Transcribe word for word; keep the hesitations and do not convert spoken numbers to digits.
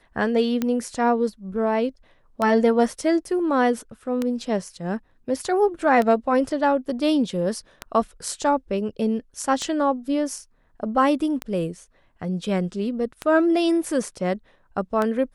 and the evening star was bright. While they were still two miles from Winchester, Mister Hoopdriver pointed out the dangers of stopping in such an obvious abiding place, and gently but firmly insisted upon